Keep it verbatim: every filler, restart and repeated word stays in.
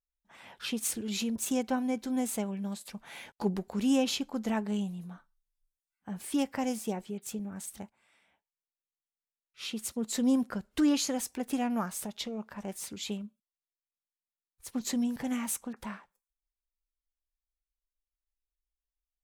și îți slujim ție, Doamne Dumnezeul nostru, cu bucurie și cu dragă inimă, în fiecare zi a vieții noastre. Și îți mulțumim că Tu ești răsplătirea noastră a celor care îți slujim. Îți mulțumim că ne-ai ascultat.